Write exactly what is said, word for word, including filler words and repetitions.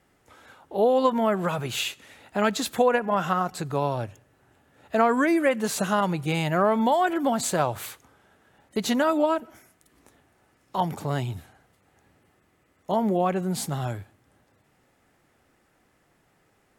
all of my rubbish. And I just poured out my heart to God. And I reread the psalm again, and I reminded myself that, you know what? I'm clean. I'm whiter than snow.